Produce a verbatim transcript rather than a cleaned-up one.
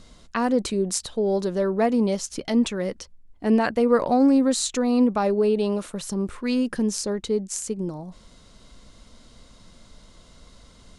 Attitudes told of their readiness to enter it, and that they were only restrained by waiting for some pre-concerted signal.